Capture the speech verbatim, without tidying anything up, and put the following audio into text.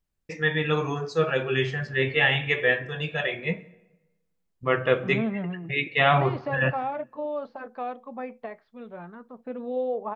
इसमें भी लोग रूल्स और रेगुलेशंस लेके आएंगे, बैन तो नहीं करेंगे, बट अब हम्म देखते हम्म हैं हम्म। कि क्या नहीं, होता है। सरकार को सरकार को भाई टैक्स मिल रहा है ना, तो फिर वो